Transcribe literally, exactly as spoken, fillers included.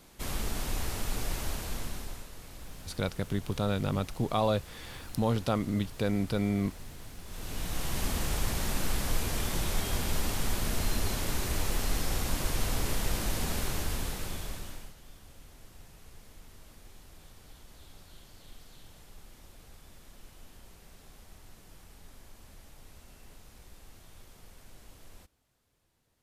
skrátka priputané na matku, ale môže tam byť ten, ten